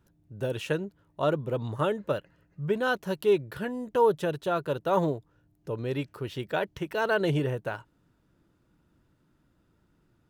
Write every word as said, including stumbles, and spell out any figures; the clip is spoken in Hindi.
दर्शन और ब्रह्मांड पर बिना थके घंटों चर्चा करता हूँ तो मेरी खुशी का ठिकाना नहीं रहता।